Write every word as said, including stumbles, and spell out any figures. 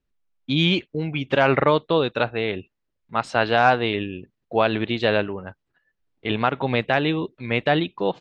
y un vitral roto detrás de él, más allá del cual brilla la luna. El marco metálico, metálico